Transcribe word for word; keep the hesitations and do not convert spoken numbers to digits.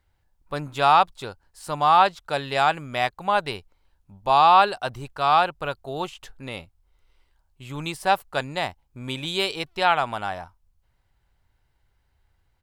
पंजाब च समाज कल्याण मैह्‌कमा दे बाल अधिकार प्रकोश्ठ ने यूनिसेफ कन्नै मिलियै एह् ध्याड़ा मनाया।